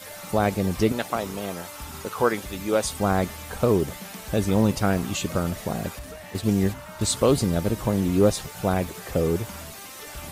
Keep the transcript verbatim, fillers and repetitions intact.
flag in a dignified manner, according to the U S flag code. That's the only time you should burn a flag, is when you're disposing of it according to U S flag code.